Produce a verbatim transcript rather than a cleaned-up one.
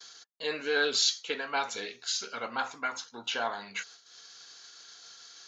Inverse kinematics are a mathematical challenge.